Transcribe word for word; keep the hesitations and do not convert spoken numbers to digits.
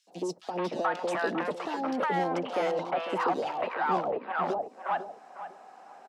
these fun characters that you defend, and then you could help to figure out, you know, what